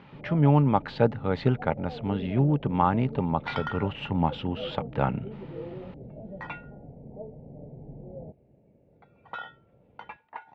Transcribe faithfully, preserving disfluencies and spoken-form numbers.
چھُ میون مقصد حٲصِل کرنس منٛز یوٗت معنے تہٕ مقصد روٚس محسوٗس سپدان